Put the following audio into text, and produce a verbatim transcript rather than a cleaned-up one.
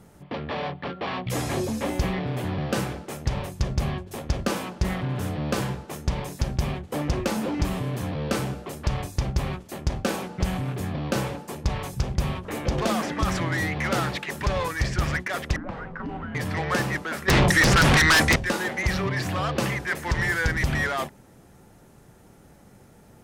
Instrumenti bez nikakvih sentimenti, televizori slatki, deformirani pirati.